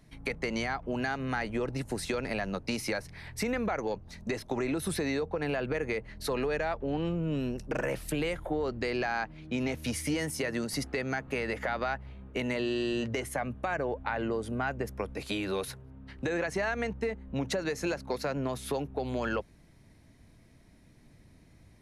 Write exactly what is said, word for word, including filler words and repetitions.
que tenía una mayor difusión en las noticias. Sin embargo, descubrir lo sucedido con el albergue solo era un reflejo de la ineficiencia de un sistema que dejaba en el desamparo a los más desprotegidos. Desgraciadamente, muchas veces las cosas no son como lo